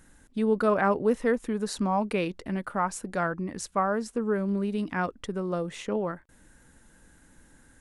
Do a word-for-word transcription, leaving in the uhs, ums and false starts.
You will go out with her through the small gate and across the garden as far as the room leading out to the low shore.